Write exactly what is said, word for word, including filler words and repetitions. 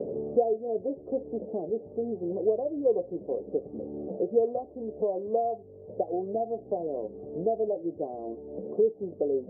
So, you know, this Christmas time, this season, whatever you're looking for at Christmas, if you're looking for a love that will never fail, never let you down, Christians believe